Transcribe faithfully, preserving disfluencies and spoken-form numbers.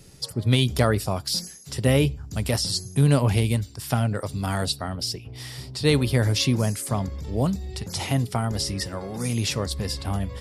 with me, Gary Fox. Today, my guest is Una O'Hagan, the founder of Mars Pharmacy. Today we hear how she went from one to ten pharmacies in a really short space of time